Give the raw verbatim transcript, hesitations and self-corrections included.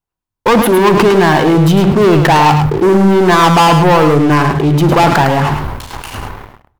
Otu nwoke na-eji ikwe ka onye na-agba bọọlụ na-ejikwa ka ya.